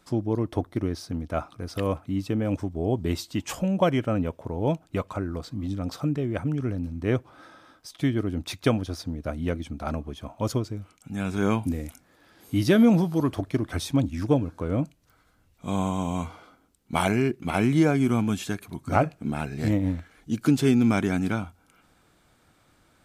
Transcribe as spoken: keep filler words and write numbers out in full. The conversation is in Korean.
후보를 돕기로 했습니다. 그래서 이재명 후보 메시지 총괄이라는 역할로, 역할로 민주당 선대위에 합류를 했는데요. 스튜디오로 좀 직접 모셨습니다. 이야기 좀 나눠보죠. 어서 오세요. 안녕하세요. 네, 이재명 후보를 돕기로 결심한 이유가 뭘까요? 어, 말, 말 이야기로 한번 시작해 볼까요? 말? 말, 예. 네. 이 근처에 있는 말이 아니라